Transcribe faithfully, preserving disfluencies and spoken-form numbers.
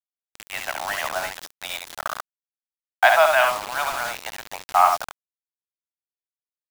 isn't real and they just leave. I thought that was a really, really interesting concept.